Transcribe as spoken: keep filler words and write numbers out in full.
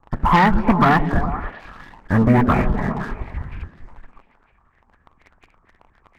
Pass the bus and be a bus.